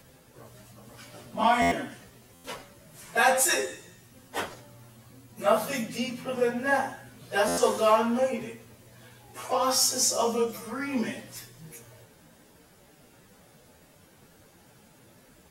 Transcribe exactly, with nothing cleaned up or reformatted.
minor. That's it. Nothing deeper than that. That's how God made it. Process of agreement.